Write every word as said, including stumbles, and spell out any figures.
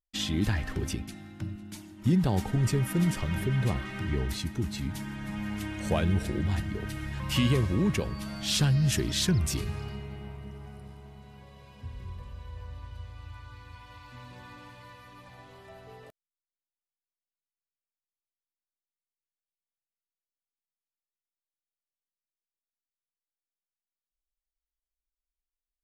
时代途径，引导空间分层分段有序布局，环湖漫游，体验五种山水胜景。